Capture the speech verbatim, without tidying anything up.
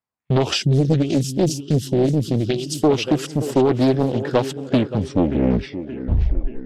Noch schwieriger ist es, die Folgen von Rechtsvorschriften vor deren Inkrafttreten zugleich.